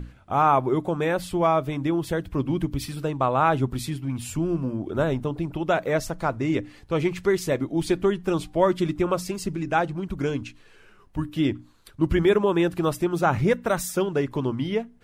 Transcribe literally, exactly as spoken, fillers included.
Ah, eu começo a vender um certo produto, eu preciso da embalagem, eu preciso do insumo, né? Então tem toda essa cadeia. Então a gente percebe, o setor de transporte ele tem uma sensibilidade muito grande. Porque no primeiro momento que nós temos a retração da economia,